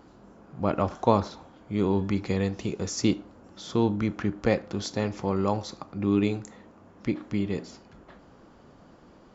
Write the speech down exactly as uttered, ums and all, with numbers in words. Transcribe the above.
but of course you will be guaranteed A seat so be prepared to stand for longs during peak periods